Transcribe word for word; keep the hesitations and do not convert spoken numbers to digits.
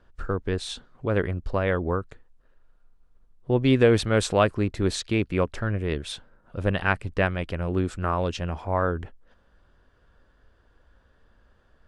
purpose, whether in play or work, will be those most likely to escape the alternatives of an academic and aloof knowledge and a hard,